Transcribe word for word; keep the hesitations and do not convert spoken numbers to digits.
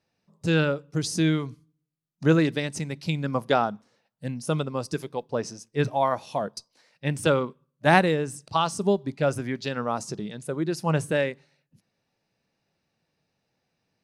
to pursue really advancing the kingdom of God in some of the most difficult places is our heart. And so that is possible because of your generosity. And so we just want to say,